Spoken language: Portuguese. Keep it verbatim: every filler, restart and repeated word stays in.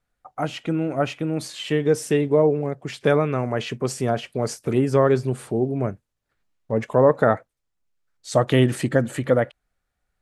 Acho que não, acho que não chega a ser igual uma costela, não. Mas, tipo assim, acho que umas três horas no fogo, mano. Pode colocar. Só que aí ele fica, fica daqui.